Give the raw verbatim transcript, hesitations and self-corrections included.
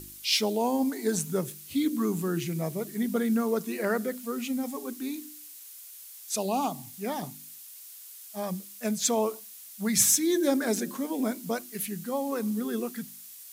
Shalom is the Hebrew version of it. Anybody know what the Arabic version of it would be? Salam, yeah. Um, and so we see them as equivalent, but if you go and really look at